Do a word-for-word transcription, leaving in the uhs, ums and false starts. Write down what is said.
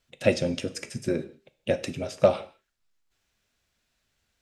体調に気をつけつつやっていきますか。